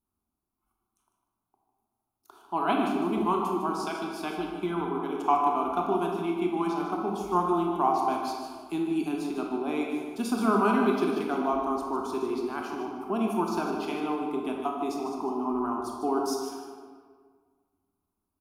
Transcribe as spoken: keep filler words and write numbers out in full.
Alright, so moving on to our second segment here, where we're going to talk about a couple of N C D P boys and a couple of struggling prospects in the N C double A. Just as a reminder, make sure to check out Locked On Sports Today's national twenty-four seven channel. You can get updates on what's going on around sports.